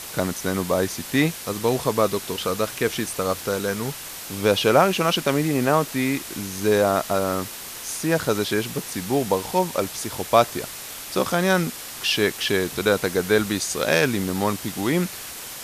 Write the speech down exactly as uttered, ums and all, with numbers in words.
כאן אצלנו ב-איי סי טי. אז ברוך הבא דוקטור שדך, כיף שהצטרפת אלינו. והשאלה הראשונה שתמיד עניינה אותי זה השיח הזה שיש בציבור ברחוב על פסיכופתיה. לצורך העניין, כש, כש, אתה יודע, אתה גדל בישראל עם המון פיגועים,